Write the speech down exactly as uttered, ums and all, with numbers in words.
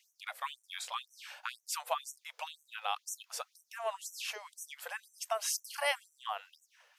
från Ryssland som fanns i planerna. Så det var nog sjukt, för den är nästan skrämmande.